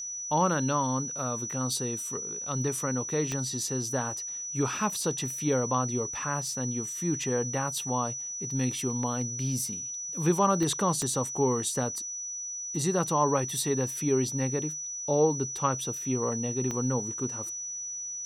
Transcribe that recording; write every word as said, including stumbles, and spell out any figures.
On and on, uh, we can say for, on different occasions, he says that you have such a fear about your past and your future, that's why it makes your mind busy. We want to discuss this, of course, that is it at all right to say that fear is negative? All the types of fear are negative, or no, we could have